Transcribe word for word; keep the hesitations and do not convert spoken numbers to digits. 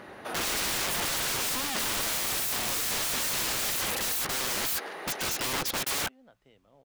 テーマを